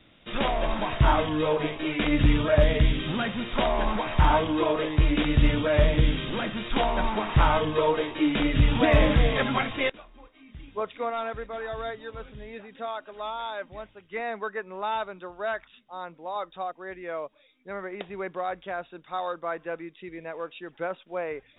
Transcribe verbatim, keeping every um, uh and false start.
I rode it easy way. Life is hard. I rode it easy way. Life is hard. I rode it easy way. Everybody stand up for easy. What's going on, everybody? All right, you're listening to Easy Talk Live. Once again, we're getting live and direct on Blog Talk Radio. Remember, Easy Way broadcasted, powered by W T V Networks, your best way